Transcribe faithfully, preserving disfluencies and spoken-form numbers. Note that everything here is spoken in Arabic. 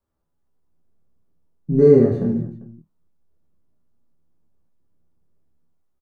ليه؟ عشان